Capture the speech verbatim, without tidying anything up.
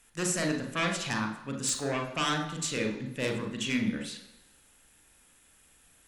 This ended the first half with the score five to two in favor of the juniors.